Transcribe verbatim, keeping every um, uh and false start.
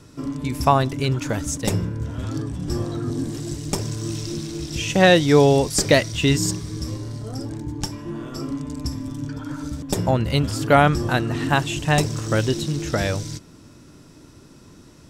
you find interesting. Share your sketches on Instagram and hashtag Crediton Trail.